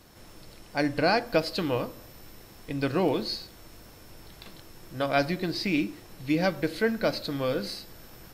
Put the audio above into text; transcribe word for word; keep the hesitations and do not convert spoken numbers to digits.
I'll drag customer in the rows. Now as you can see, we have different customers